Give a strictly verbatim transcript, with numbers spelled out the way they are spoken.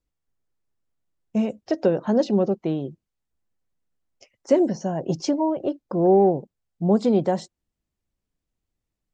え、ちょっと話戻っていい？全部さ、一言一句を文字に出し